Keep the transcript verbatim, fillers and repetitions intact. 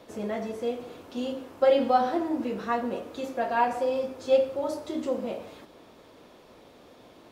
सेना जी से कि परिवहन विभाग में किस प्रकार से चेक पोस्ट जो है